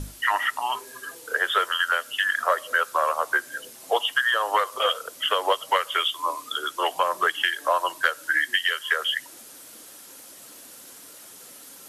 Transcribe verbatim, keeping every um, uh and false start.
coşku hesab edirəm ki, hakimiyyət narahat edir. otuz bir yanvarda Müsavat Partiyasının Novxanındakı anım tədbiri digər siyasi